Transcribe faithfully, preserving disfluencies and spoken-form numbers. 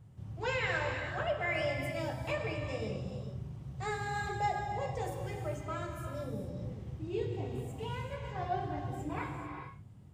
Wow, librarians know everything. Um, but what does quick response mean? You can scan the code with a smartphone.